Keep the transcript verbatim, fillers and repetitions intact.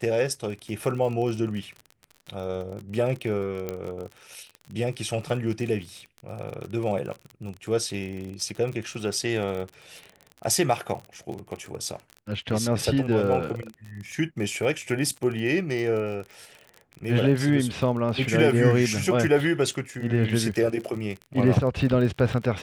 terrestre qui est follement amoureuse de lui, euh, bien que bien qu'ils soient en train de lui ôter la vie euh, devant elle. Donc tu vois, c'est c'est quand même quelque chose d'assez euh, assez marquant, je trouve, quand tu vois ça. Je te Et c'est- ça remercie tombe vraiment de. comme une chute, mais c'est vrai que je te l'ai spolié, mais euh, mais Je voilà, l'ai c'est vu, le il me seul. semble, hein, Et tu celui-là, l'as il est vu, je suis horrible. sûr que tu Ouais, l'as vu parce que il est, je tu l'ai vu. c'était un des premiers. Il est Voilà. sorti dans l'espace intersidéral.